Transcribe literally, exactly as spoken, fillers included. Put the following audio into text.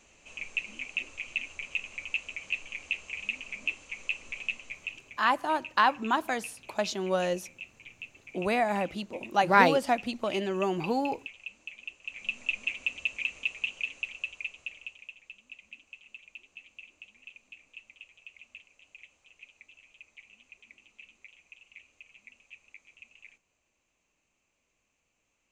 I thought, I, my first question was, where are her people? Like, right. Who is her people in the room? Who?